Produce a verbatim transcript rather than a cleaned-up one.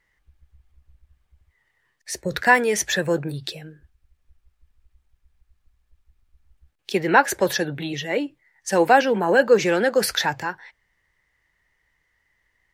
Spotkanie z przewodnikiem. Kiedy Max podszedł bliżej, zauważył małego zielonego skrzata